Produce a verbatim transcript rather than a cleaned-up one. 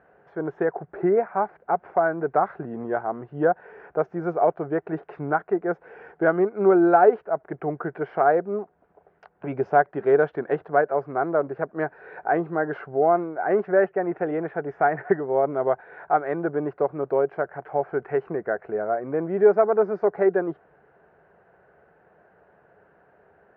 dass wir eine sehr coupéhaft abfallende Dachlinie haben hier, dass dieses Auto wirklich knackig ist. Wir haben hinten nur leicht abgedunkelte Scheiben. Wie gesagt, die Räder stehen echt weit auseinander und ich habe mir eigentlich mal geschworen, eigentlich wäre ich gern italienischer Designer geworden, aber am Ende bin ich doch nur deutscher Kartoffeltechnikerklärer in den Videos, aber das ist okay, denn ich